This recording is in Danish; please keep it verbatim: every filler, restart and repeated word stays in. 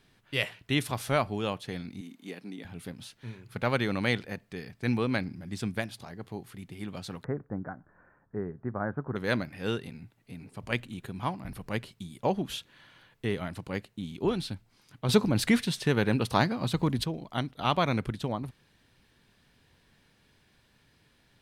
Ja, det er fra før hovedaftalen i, i atten nioghalvfems. Mm. For der var det jo normalt, at øh, den måde, man, man ligesom vandt strækker på, fordi det hele var så lokalt dengang, øh, det var jo, så kunne det være, at man havde en, en fabrik i København, og en fabrik i Aarhus, øh, og en fabrik i Odense. Og så kunne man skiftes til at være dem, der strækker, og så kunne de to an- arbejderne på de to andre